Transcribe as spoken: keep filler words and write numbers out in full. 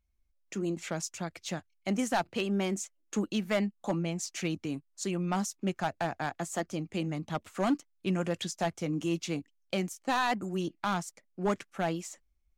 to infrastructure. And these are payments to even commence trading. So you must make a, a, a certain payment upfront in order to start engaging. And third, we ask, what price